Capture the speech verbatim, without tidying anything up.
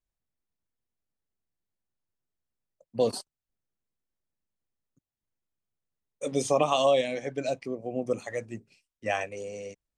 بص، بصراحة اه يعني بحب القتل والغموض والحاجات دي يعني.